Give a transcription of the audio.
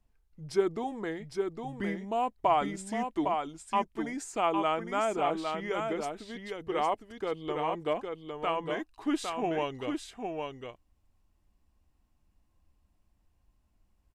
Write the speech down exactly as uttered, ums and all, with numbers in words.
ਜਦੋਂ ਮੈਂ ਜਦੋਂ ਬੀਮਾ ਪਾਲਿਸੀ ਤੋਂ ਆਪਣੀ ਸਾਲਾਨਾ ਰਾਸ਼ੀ ਅਗਸਤ ਵਿੱਚ ਪ੍ਰਾਪਤ ਕਰ ਲਵਾਂਗਾ ਤਾਂ ਮੈਂ ਖੁਸ਼ ਹੋਵਾਂਗਾ ਖੁਸ਼ ਹੋਵਾਂਗਾ